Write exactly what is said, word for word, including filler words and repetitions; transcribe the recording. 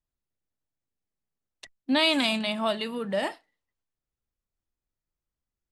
नहीं नहीं नहीं, हॉलीवुड है।